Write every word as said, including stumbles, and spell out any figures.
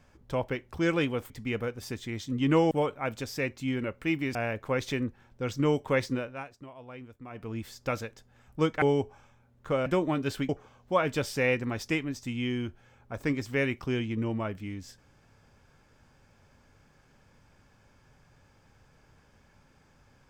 topic clearly with to be about the situation. You know what I've just said to you in a previous uh, question. There's no question that that's not aligned with my beliefs, does it? Look, I don't want this week. What I've just said in my statements to you, I think it's very clear you know my views.